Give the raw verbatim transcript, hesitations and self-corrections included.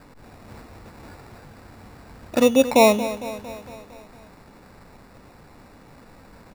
Рубикон